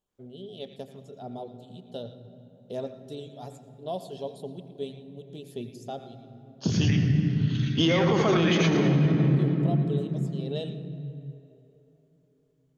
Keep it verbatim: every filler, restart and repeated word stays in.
Pra mim, é porque a, França- a Maldita, ela tem. As, nossa, os jogos são muito bem, muito bem feitos, sabe? Sim. E é o que eu falei, tipo. Tem um problema, assim, ele é